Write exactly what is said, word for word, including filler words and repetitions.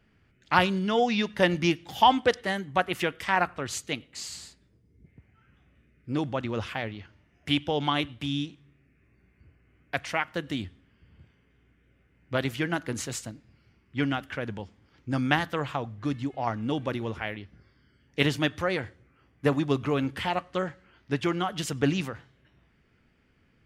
I know you can be competent, but if your character stinks, nobody will hire you. People might be attracted to you. But if you're not consistent, you're not credible. No matter how good you are, nobody will hire you. It is my prayer that we will grow in character, that you're not just a believer,